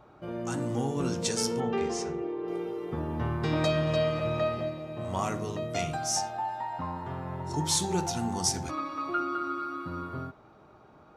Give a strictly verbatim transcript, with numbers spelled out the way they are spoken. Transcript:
अनमोल जज्बों के संग marble paints खूबसूरत रंगों से भरे